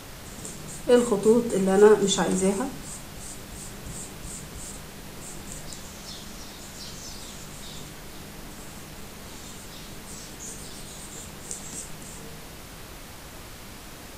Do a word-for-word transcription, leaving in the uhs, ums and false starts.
الخطوط اللي انا مش عايزاها.